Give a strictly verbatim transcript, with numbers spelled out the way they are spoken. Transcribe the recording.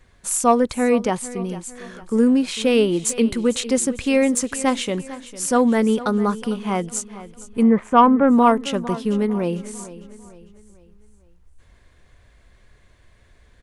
Solitary destinies, gloomy shades into which disappear in succession so many unlucky heads in the somber march of the human race.